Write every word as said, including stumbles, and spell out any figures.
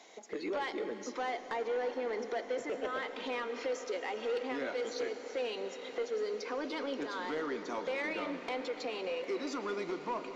Because you but, like humans. But I do like humans, but this is not ham-fisted. I hate ham-fisted yeah, things. This was intelligently done. It's very intelligently very done. Very entertaining. It is a really good book.